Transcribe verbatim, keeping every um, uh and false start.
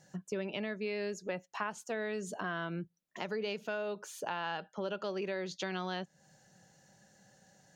doing interviews with pastors, um, everyday folks, uh, political leaders, journalists.